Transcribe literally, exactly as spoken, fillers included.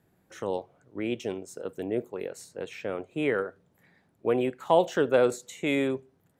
central regions of the nucleus, as shown here. When you culture those two